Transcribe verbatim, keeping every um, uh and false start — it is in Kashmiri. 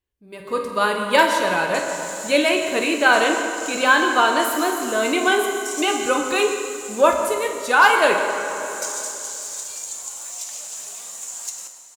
مےٚ کھوٚت واریاہ شرارت ییٚلہ أکۍ خریدارن کریانہٕ وانس منٛز لٲنہ منٛز مےٚ برٛونٛہہ کنہ وۄٹھ ژھٕنتھ جاے رٔٹ۔